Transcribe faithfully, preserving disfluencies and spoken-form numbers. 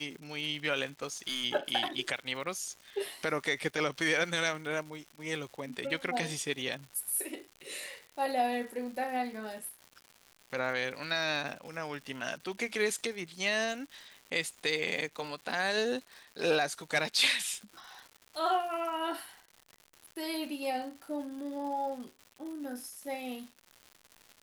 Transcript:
muy violentos y, y, y carnívoros, pero que, que te lo pidieran de una manera muy, muy elocuente. Yo creo que así serían. Sí. Vale, a ver, pregúntame algo más. Pero a ver, una, una última. ¿Tú qué crees que dirían, este, como tal, las cucarachas? Ah, serían como, oh, no sé,